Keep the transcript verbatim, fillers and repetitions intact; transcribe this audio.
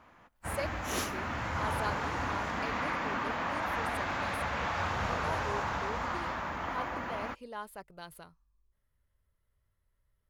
Set ਉੱਤੇ ਆਜ਼ਾਦੀ ਨਾਲ ਏਧਰ ਓਧਰ ਤੁਰ ਫਿਰ ਸਕਦਾ ਸਾਂ, ਬਿਨਾਂ ਰੋਕ ਟੋਕ ਦੇ ਹੱਥ ਪੈਰ ਹਿਲਾ ਸਕਦਾ ਸਾਂ.